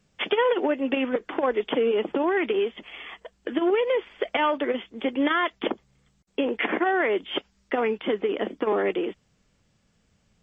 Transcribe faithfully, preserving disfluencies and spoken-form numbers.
Still, it wouldn't be reported to the authorities. The witness elders did not encourage going to the authorities.